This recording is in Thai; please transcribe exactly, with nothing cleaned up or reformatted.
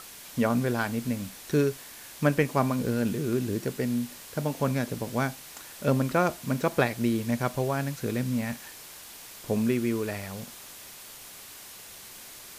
ย้อนเวลานิดนึงคือมันเป็นความบังเอิญหรือหรือจะเป็นถ้าบางคนอาจจะบอกว่าเออมันก็มันก็แปลกดีนะครับเพราะว่าหนังสือเล่มนี้ผมรีวิวแล้ว